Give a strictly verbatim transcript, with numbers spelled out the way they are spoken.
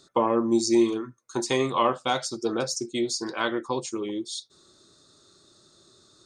Farm Museum, containing artifacts of domestic use and agricultural use.